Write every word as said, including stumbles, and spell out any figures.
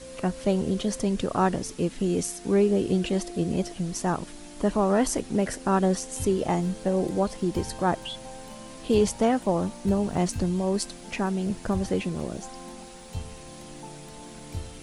a thing interesting to others if he is really interested in it himself. The thoracic makes others see and feel what he describes. He is therefore known as the most charming conversationalist.